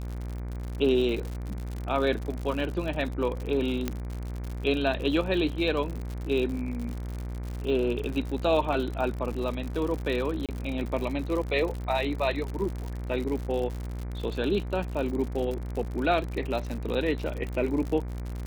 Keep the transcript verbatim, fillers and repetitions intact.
Eh, a ver, por ponerte un ejemplo, el, en la, ellos eligieron eh, eh, diputados al, al Parlamento Europeo, y en el Parlamento Europeo hay varios grupos. Está el grupo socialista, está el grupo popular, que es la centroderecha, está el grupo